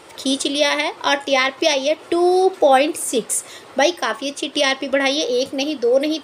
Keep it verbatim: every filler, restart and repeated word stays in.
खींच लिया है और टीआरपी आई है टू पॉइंट सिक्स। भाई काफ़ी अच्छी टीआरपी बढ़ाई है, एक नहीं, दो नहीं,